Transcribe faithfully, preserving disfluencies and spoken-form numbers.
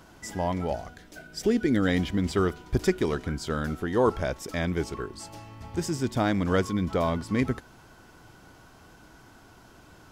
It's long walk. Sleeping arrangements are of particular concern for your pets and visitors. This is a time when resident dogs may become